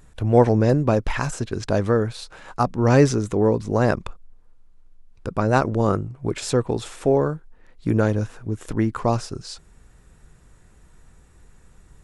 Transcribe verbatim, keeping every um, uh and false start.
To mortal men by passages diverse uprises the world's lamp, but by that one which circles four uniteth with three crosses.